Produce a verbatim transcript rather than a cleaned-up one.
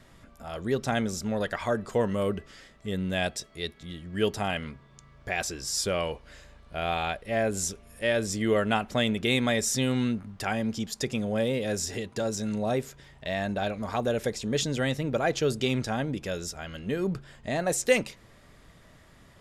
Uh, real-time is more like a hardcore mode in that it real-time passes. So uh, as as you are not playing the game, I assume time keeps ticking away as it does in life, and I don't know how that affects your missions or anything, but I chose game time because I'm a noob and I stink.